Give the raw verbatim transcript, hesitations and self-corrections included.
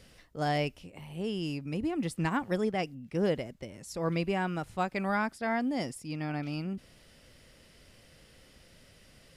like, hey, maybe I'm just not really that good at this, or maybe I'm a fucking rock star in this, you know what I mean?